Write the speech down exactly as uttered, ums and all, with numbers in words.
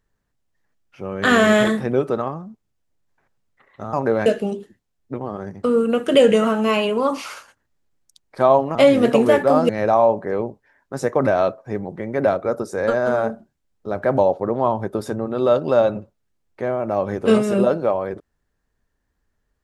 rồi thay, À, thay nước tụi nó. Đó, không đều đặn. được. Đúng rồi. Ừ, nó cứ đều đều hàng ngày đúng không? Không, nó Ê, những mà cái công tính việc ra công đó việc. ngày đâu, kiểu nó sẽ có đợt, thì một những cái đợt đó tôi sẽ Ừ, làm cá bột rồi đúng không, thì tôi sẽ nuôi nó lớn lên, cái bắt đầu thì tụi nó sẽ ừ, lớn rồi